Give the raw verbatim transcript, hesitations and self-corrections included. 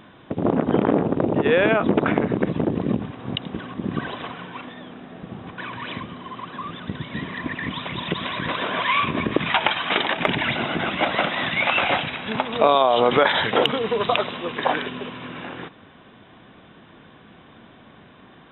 Yeah. Oh, my bad.